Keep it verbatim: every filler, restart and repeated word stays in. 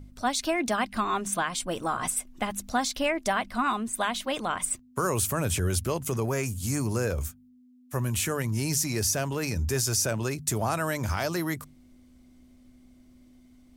PlushCare.com slash weight loss. That's PlushCare.com slash weight loss. Burrow's furniture is built for the way you live. From ensuring easy assembly and disassembly to honoring highly required...